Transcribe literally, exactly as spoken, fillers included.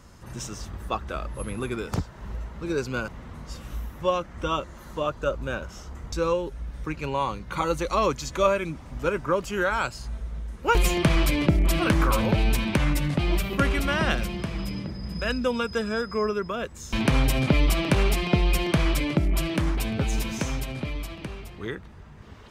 This is fucked up. I mean, look at this. Look at this mess. It's fucked up, fucked up mess. So freaking long. Carla's like, oh, just go ahead and let it grow to your ass. What? I'm not a girl. I'm freaking mad. Men don't let their hair grow to their butts. That's just weird.